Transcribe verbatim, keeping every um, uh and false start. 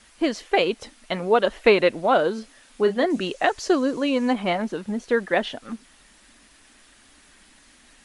His fate, and what a fate it was, would then be absolutely in the hands of Mister Gresham.